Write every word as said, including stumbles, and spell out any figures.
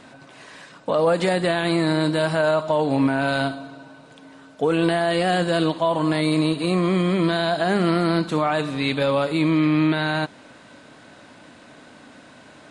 ووجد عندها قوما قلنا يا ذا القرنين إما أن تعذب وإما